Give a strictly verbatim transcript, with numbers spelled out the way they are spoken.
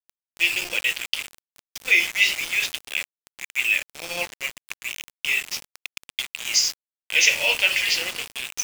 we know what they're talking. So it basically used to like be like all around the world, yes, Turkey. I say all countries around the world